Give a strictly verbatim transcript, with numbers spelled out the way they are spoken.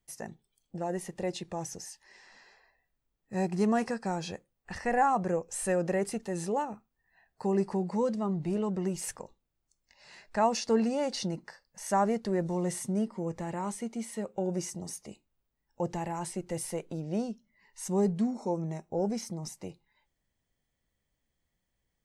dvadeset treći pasos, gdje majka kaže: hrabro se odrecite zla, koliko god vam bilo blisko. Kao što liječnik savjetuje bolesniku otarasiti se ovisnosti, otarasite se i vi svoje duhovne ovisnosti